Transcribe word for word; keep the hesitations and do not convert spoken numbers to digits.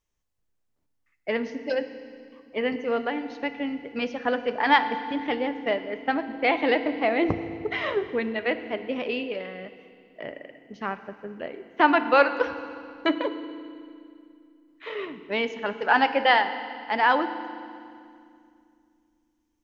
ايه ده؟ مش انت قلت؟ ايه ده؟ انت والله مش فاكره ان انت ماشي خلاص. يبقى انا السين خليها في السمك بتاعي، خليها في الحيوان. والنبات خليها ايه؟ آه، آه، مش عارفه تصدقي، سمك برضو. ماشي خلاص، يبقى انا كده. انا اوت.